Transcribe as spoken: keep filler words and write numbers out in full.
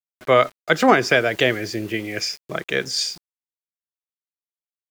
but I just want to say that game is ingenious. Like, it's